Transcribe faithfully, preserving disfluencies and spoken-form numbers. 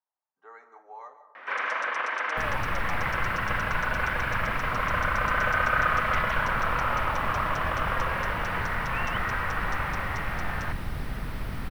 During the war,